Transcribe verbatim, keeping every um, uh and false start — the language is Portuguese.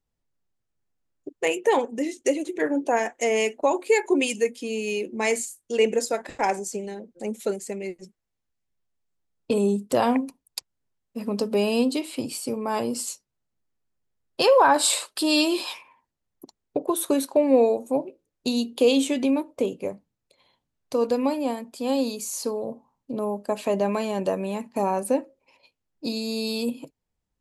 Então, deixa, deixa eu te perguntar, é, qual que é a comida que mais lembra a sua casa, assim, na, na infância mesmo? Eita, pergunta bem difícil, mas eu acho que o cuscuz com ovo e queijo de manteiga. Toda manhã tinha isso no café da manhã da minha casa. E